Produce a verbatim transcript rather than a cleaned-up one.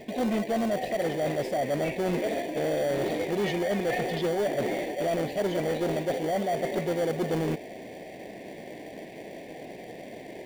يكون بإمكاننا نتحرج عن الصعبة، ما نكون خروج العملة في اتجاه واحد، يعني نخرجها من غير ما ندخل العملة. أعتقد هذا لابد من